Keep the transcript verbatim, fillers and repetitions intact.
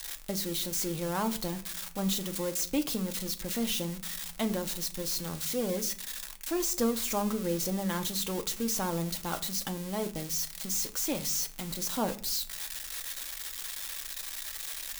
As we shall see hereafter, one should avoid speaking of his profession and of his personal affairs, for a still stronger reason an artist ought to be silent about his own labours, his success, and his hopes.